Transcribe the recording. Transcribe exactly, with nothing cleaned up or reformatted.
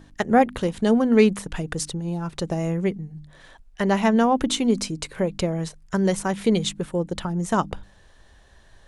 At Radcliffe, no one reads the papers to me after they are written, and I have no opportunity to correct errors unless I finish before the time is up.